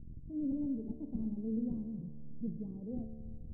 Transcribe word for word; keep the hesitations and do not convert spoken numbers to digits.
ช่วงนี้มันหยุดราชการมาหรือยังหยุดยาวด้วย